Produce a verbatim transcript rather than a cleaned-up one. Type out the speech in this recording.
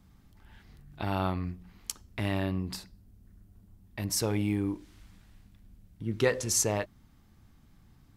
Um, and, and so you, you get to set